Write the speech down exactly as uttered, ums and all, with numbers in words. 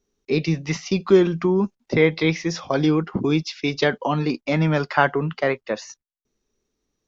It is the sequel to "Theatrix Hollywood", which featured only animal cartoon characters.